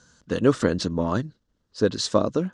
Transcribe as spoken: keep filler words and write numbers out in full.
"They're no friends of mine," said his father.